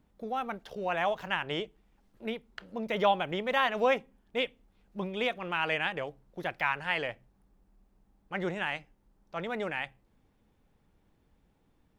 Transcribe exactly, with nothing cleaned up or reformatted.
กูว่ามันชัวร์แล้วขนาดนี้นี่มึงจะยอมแบบนี้ไม่ได้นะเว้ยนี่มึงเรียกมันมาเลยนะเดี๋ยวกูจัดการให้เลยมันอยู่ที่ไหนตอนนี้มันอยู่ไหน